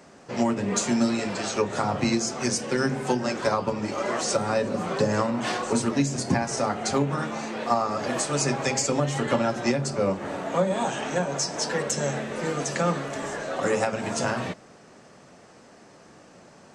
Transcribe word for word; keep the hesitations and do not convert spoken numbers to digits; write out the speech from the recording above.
More than two million digital copies. His third full-length album, The Other Side of Down, was released this past October. Uh, I just want to say thanks so much for coming out to the expo. Oh yeah, yeah, it's, it's great to be able to come. Are you having a good time?